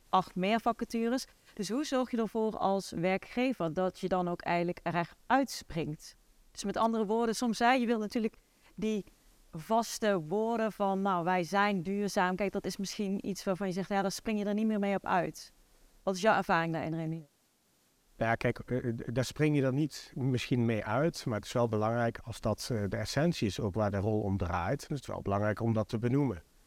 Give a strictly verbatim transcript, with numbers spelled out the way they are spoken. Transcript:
acht meer vacatures. Dus hoe zorg je ervoor als werkgever dat je dan ook eigenlijk eruit uitspringt? Dus met andere woorden, soms zei je wil natuurlijk die vaste woorden van, nou, wij zijn duurzaam. Kijk, dat is misschien iets waarvan je zegt, ja, daar spring je er niet meer mee op uit. Wat is jouw ervaring daarin, Remy? Ja, kijk, uh, daar spring je er niet misschien mee uit, maar het is wel belangrijk als dat uh, de essentie is ook waar de rol om draait. Dus het is wel belangrijk om dat te benoemen.